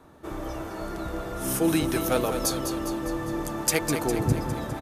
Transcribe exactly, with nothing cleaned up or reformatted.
fully developed technical